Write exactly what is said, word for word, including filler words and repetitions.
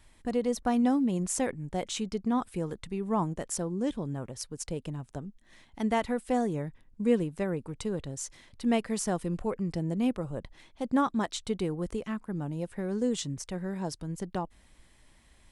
but it is by no means certain that she did not feel it to be wrong that so little notice was taken of them, and that her failure, really very gratuitous, to make herself important in the neighbourhood, had not much to do with the acrimony of her allusions to her husband's adoption.